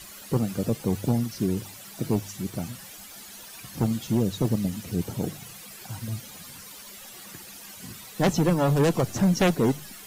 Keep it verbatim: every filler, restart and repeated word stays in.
都能夠得到光照，得到指教。奉主耶穌嘅名祈禱，阿們。有一次咧，我去一個親戚屋企